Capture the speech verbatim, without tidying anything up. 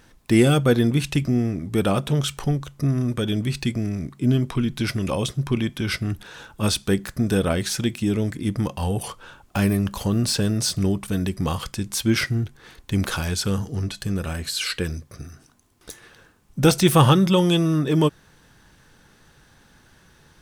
der bei den wichtigen Beratungspunkten, bei den wichtigen innenpolitischen und außenpolitischen Aspekten der Reichsregierung eben auch einen Konsens notwendig machte zwischen dem Kaiser und den Reichsständen. Dass die Verhandlungen immer